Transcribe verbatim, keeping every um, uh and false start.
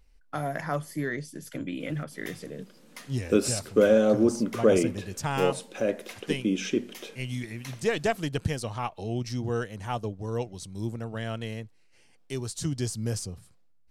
uh, how serious this can be and how serious it is. Yeah, the definitely. square wooden like crate said, the time, was packed to think, be shipped. And you, it de- definitely depends on how old you were and how the world was moving around in. It was too dismissive